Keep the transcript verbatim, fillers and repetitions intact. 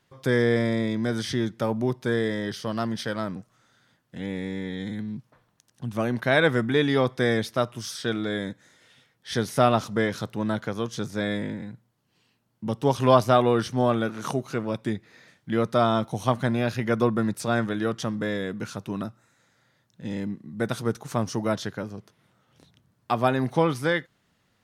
עם איזושהי תרבות שונה משלנו. דברים כאלה, ובלי להיות סטטוס של, של סלח בחתונה כזאת, שזה בטוח לא עזר לו לשמוע על ריחוק חברתי, להיות הכוכב כנראה הכי גדול במצרים, ולהיות שם בחתונה. בטח בתקופה משוגעת שכזאת. אבל עם כל זה,